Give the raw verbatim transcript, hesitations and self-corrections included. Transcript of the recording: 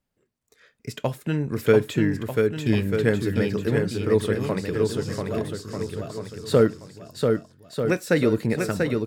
It's often referred to referred to in terms of mental illness, but also chronic illness. So, so, so, let's say you're looking at someone.